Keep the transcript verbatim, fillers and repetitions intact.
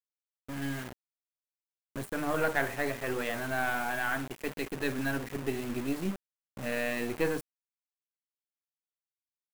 امم بس انا هقول لك على حاجه حلوه، يعني انا انا عندي حته كده بان انا بحب الانجليزي آه لكذا